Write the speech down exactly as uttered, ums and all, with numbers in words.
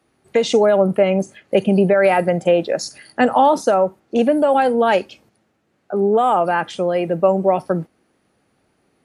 fish oil and things, they can be very advantageous. And also, even though I like, I love actually the bone broth for